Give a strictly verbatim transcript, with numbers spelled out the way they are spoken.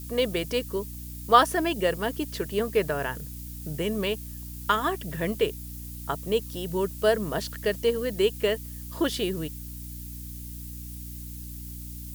اپنے بیٹے کو موسم گرما کی چھٹیوں کے دوران دن میں آٹھ گھنٹے اپنے کی بورڈ پر مشق کرتے ہوئے دیکھ کر خوشی ہوئی۔